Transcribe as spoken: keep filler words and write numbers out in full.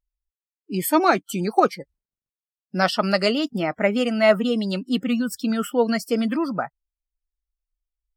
И сама идти не хочет. Наша многолетняя, проверенная временем и приютскими условностями дружба?